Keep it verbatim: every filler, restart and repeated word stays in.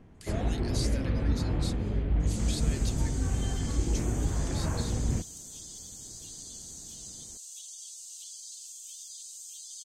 for like aesthetic reasons or for scientific or cultural purposes.